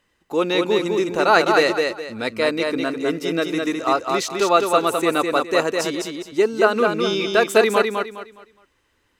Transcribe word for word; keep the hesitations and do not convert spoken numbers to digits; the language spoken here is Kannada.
ಕೊನೆಗೂ ಹಿಂದಿನ ತರ ಆಗಿದೆ. ಮೆಕ್ಯಾನಿಕ್ ನನ್ ಎಂಜಿನ್ ನಲ್ಲಿ ಆ ಕ್ಲಿಷ್ಟವಾದ ಸಮಸ್ಯೆನ ಪತ್ತೆ ಹಚ್ಚಿ ಎಲ್ಲಾನು ನೀಟಾಗಿ ಸರಿ ಮಾಡಿ